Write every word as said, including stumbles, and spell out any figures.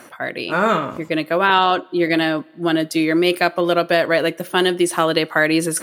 party. Oh. You're going to go out. You're going to want to do your makeup a little bit, right? Like the fun of these holiday parties is